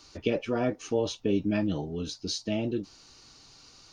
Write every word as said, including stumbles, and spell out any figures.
A GetDrag four-speed manual was the standard.